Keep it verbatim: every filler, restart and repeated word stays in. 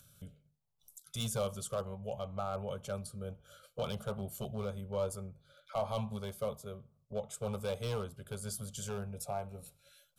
detail of describing what a man, what a gentleman, what an incredible footballer he was, and how humble they felt to watch one of their heroes, because this was just during the times of